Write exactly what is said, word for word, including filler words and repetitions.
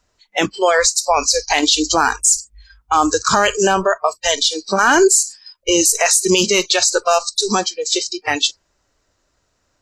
employer-sponsored pension plans. Um, the current number of pension plans is estimated just above two hundred fifty pension